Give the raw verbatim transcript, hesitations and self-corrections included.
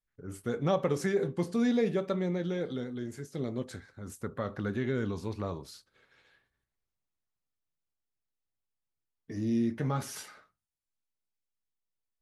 Este, no, pero sí, pues tú dile y yo también ahí le, le- le insisto en la noche, este, para que le llegue de los dos lados. ¿Y qué más?